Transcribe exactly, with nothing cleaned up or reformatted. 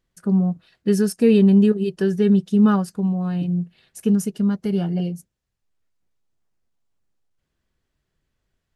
como de esos que vienen dibujitos de Mickey Mouse, como en, es que no sé qué material es.